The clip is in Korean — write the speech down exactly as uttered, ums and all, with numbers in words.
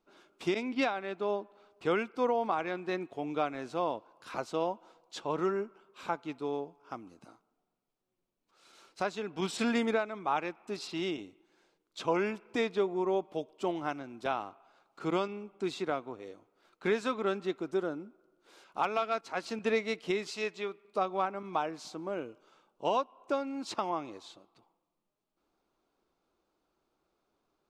비행기 안에도 별도로 마련된 공간에서 가서 절을 하기도 합니다. 사실 무슬림이라는 말의 뜻이 절대적으로 복종하는 자, 그런 뜻이라고 해요. 그래서 그런지 그들은 알라가 자신들에게 계시해 주었다고 하는 말씀을 어떤 상황에서도